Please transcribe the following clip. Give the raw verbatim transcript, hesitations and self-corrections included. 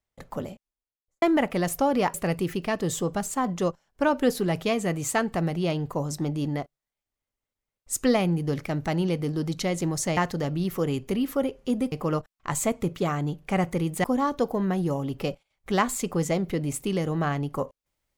Ercole. Sembra che la storia ha stratificato il suo passaggio proprio sulla chiesa di Santa Maria in Cosmedin. Splendido il campanile del dodicesimo secolo da bifore e trifore e decolo, a sette piani, caratterizzato decorato con maioliche, classico esempio di stile romanico.